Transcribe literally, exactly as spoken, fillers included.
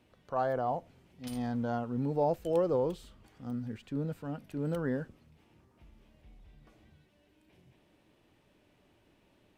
pry it out and uh, remove all four of those. Um, there's two in the front, two in the rear.